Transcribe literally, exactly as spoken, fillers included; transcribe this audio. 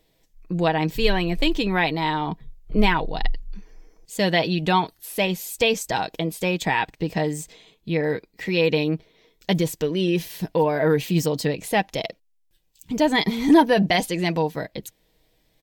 what I'm feeling and thinking right now. Now what? So that you don't say stay stuck and stay trapped because you're creating a disbelief or a refusal to accept it. It doesn't, it's not the best example for it's